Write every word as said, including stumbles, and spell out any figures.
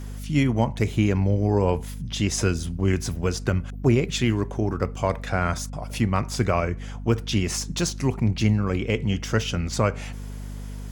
If you want to hear more of Jess's words of wisdom, we actually recorded a podcast a few months ago with Jess, just looking generally at nutrition. So